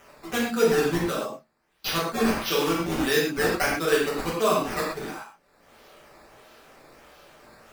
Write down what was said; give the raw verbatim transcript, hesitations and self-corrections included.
ତାଙ୍କ ନିର୍ମିତ ଛତିଶ ଚଉରାଳିଶ ଲେନ୍ରେ ତାଙ୍କର ଏକ ଛୋଟ ଅଂଶ ଥିଲା।